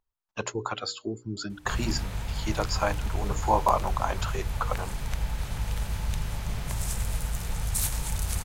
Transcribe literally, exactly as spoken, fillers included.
Naturkatastrophen sind Krisen, die jederzeit und ohne Vorwarnung eintreten können.